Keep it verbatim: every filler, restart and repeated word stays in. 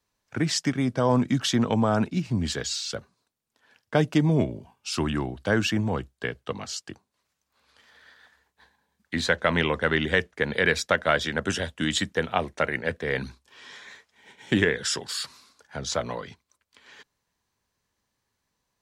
Ristiriita on yksinomaan ihmisessä. Kaikki muu sujuu täysin moitteettomasti. Isä Camillo käveli hetken edestakaisin ja pysähtyi sitten alttarin eteen. Jeesus, hän sanoi.